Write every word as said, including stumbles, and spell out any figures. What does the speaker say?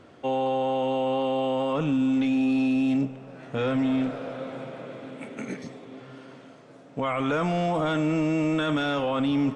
الضالين آمين. واعلموا أنما غنمتم